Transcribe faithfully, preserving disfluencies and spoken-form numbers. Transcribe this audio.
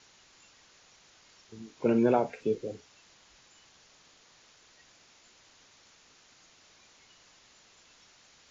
كنا بنلعب كتير برضه.